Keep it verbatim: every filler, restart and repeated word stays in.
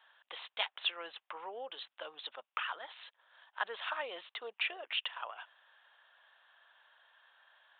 The steps are as broad as those of a palace, and as high as to a church tower.